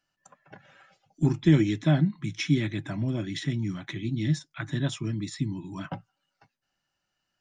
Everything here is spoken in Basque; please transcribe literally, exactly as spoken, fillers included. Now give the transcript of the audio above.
Urte horietan, bitxiak eta moda diseinuak eginez, atera zuen bizimodua.